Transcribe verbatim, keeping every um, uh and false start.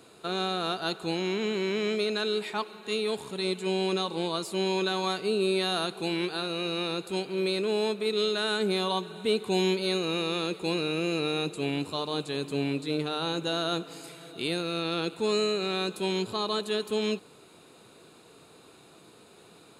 جاءكم من الحق يخرجون الرسول وإياكم أن تؤمنوا بالله ربكم إن كنتم خرجتم جهادا إن كنتم خرجتم